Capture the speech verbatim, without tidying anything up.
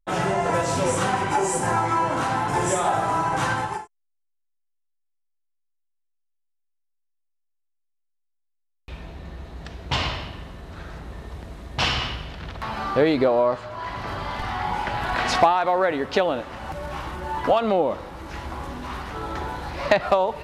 There you go, Arf. It's five already. You're killing it. One more. Hell.